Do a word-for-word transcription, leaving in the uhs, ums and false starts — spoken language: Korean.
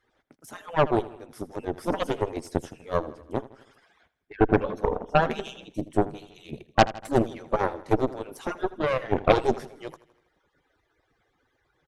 사용하고 있는 부분을 풀어주는 게 진짜 중요하거든요. 예를 들어서 다리 뒤쪽이 아픈 이유가 대부분 사근을 어느 근육